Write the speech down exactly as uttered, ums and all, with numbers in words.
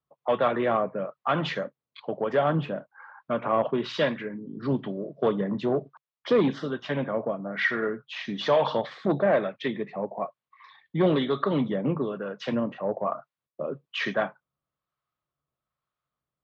澳大利亚的安全或国家安全，那它会限制你入读或研究。这一次的签证条款呢，是取消和覆盖了这个条款，用了一个更严格的签证条款呃取代。